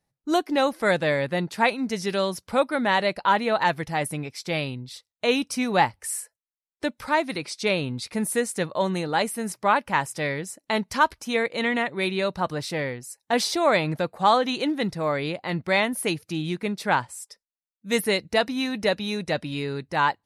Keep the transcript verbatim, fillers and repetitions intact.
Look no further than Triton Digital's programmatic audio advertising exchange, A two X. The private exchange consists of only licensed broadcasters and top-tier internet radio publishers, assuring the quality inventory and brand safety you can trust. Visit w w w dot